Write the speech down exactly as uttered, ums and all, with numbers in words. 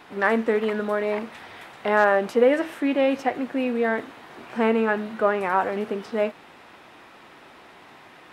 nine thirty in the morning, and today is a free day. Technically we aren't planning on going out or anything today.